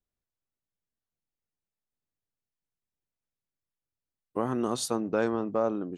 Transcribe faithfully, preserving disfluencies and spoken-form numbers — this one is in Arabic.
واحنا اصلا دايما بقى اللي